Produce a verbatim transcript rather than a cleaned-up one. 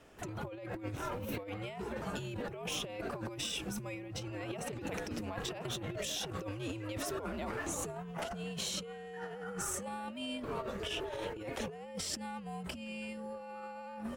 poległym w wojnie i proszę kogoś z mojej rodziny, ja sobie tak to tłumaczę, żeby przyszedł do mnie i mnie wspomniał. Zamknij się, zamilcz, jak leśna mogiła.